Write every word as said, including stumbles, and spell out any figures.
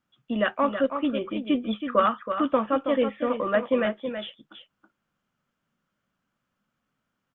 Il a entrepris des études d'histoire tout en s'intéressant aux mathématiques.